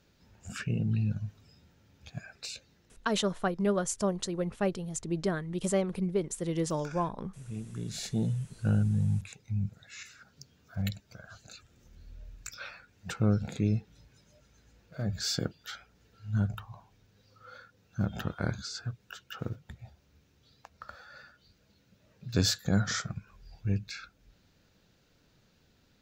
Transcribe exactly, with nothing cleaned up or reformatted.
Female cat. I shall fight no less staunchly when fighting has to be done, because I am convinced that it is all wrong. B B C learning English like that. Turkey accept NATO. NATO accept Turkey. Discussion with